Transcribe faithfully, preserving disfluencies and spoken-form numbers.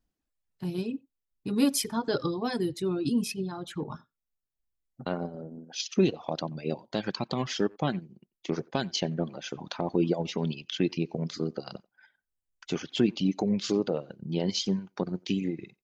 哎，有没有其他的额外的就是硬性要求啊？呃，税的话倒没有，但是他当时办就是办签证的时候，他会要求你最低工资的，就是最低工资的年薪不能低于